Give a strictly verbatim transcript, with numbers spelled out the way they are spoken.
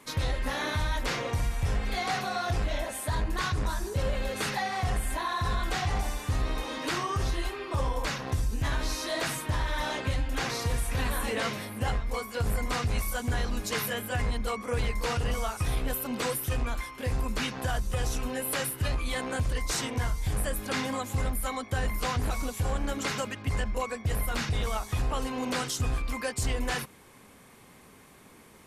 Pozdrav za Novi Sad, najluđe zezanje, dobro je gorila. Ja sam dosljedna, preko bita, dežurne sestre, jedna trećina. Sestra Mila, furam samo taj zon, hakne fon, ne možeš dobit, pitaj Boga gdje sam bila. Palim u noćnu, drugačije ne